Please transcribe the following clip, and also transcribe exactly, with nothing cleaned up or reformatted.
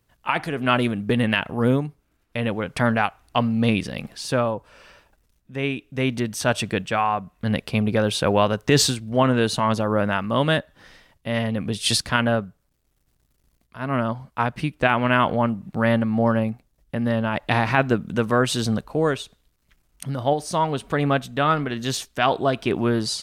I could have not even been in that room, and it would have turned out amazing. So they they did such a good job, and it came together so well that this is one of those songs I wrote in that moment, and it was just kind of, I don't know, I peeked that one out one random morning, and then I, I had the, the verses and the chorus, and the whole song was pretty much done, but it just felt like it was